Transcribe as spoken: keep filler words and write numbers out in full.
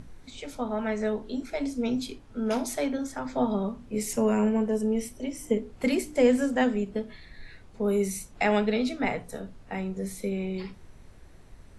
de forró, mas eu infelizmente não sei dançar forró. Isso é uma das minhas trice- tristezas da vida, pois é uma grande meta ainda ser